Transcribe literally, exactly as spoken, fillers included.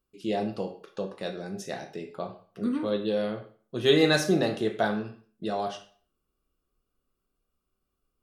ilyen top, top kedvenc játéka. Úgyhogy, uh-huh. úgyhogy én ezt mindenképpen javas,